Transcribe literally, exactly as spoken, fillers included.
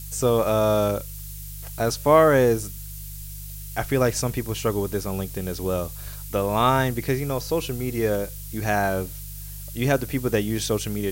So, uh, as far as, I feel like some people struggle with this on LinkedIn as well. The line, because, you know, social media, you have, you have the people that use social media